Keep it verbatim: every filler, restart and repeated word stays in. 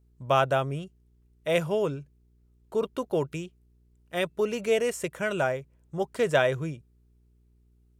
बादामी, ऐहोल, कुर्तुकोटी ऐं पुलिगेरे सिखण लाइ मुख्य जाइ हुई।